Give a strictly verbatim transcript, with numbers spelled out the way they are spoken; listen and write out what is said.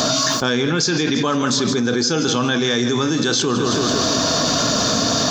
university departments இப்போ இந்த result சொன்னேன் இல்லையா, இது வந்து ஜஸ்ட் ஒரு